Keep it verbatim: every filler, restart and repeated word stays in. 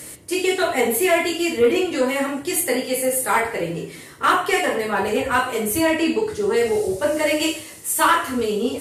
ठीक है, तो एनसीईआरटी की रीडिंग जो है हम किस तरीके से स्टार्ट करेंगे। आप क्या करने वाले हैं, आप एनसीईआरटी बुक जो है वो ओपन करेंगे, साथ में ही